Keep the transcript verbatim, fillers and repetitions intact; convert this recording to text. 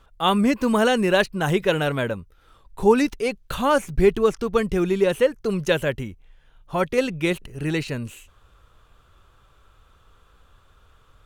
आम्ही तुम्हाला निराश नाही करणार, मॅडम. खोलीत एक खास भेटवस्तू पण ठेवलेली असेल तुमच्यासाठी. Hotel guest relations